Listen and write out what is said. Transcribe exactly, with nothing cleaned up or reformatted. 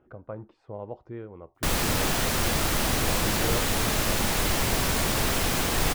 campagnes qui sont avortées, on a plus